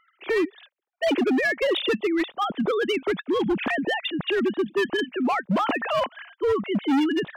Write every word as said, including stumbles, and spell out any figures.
Bank of America is shifting responsibility for its global transaction services business to Mark Monaco, who will continue in its